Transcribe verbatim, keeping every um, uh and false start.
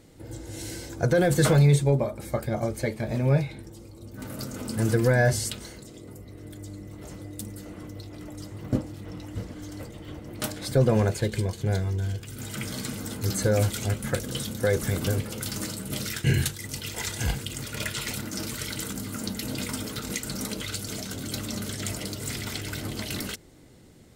I don't know if this one's usable, but fuck it, I'll take that anyway. And the rest, still don't want to take them off now, no, until I spray paint them.